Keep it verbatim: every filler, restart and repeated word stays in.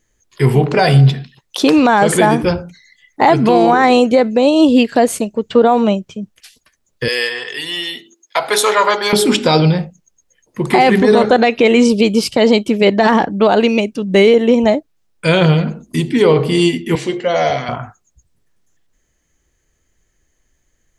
Eu vou pra Índia. Que Tu massa. acredita? É Eu bom, a tô. Índia é bem rica assim culturalmente. É, e a pessoa já vai meio assustado, né? Porque É por conta primeiro. daqueles vídeos que a gente vê da, do alimento deles, né? Aham. E pior que eu fui pra.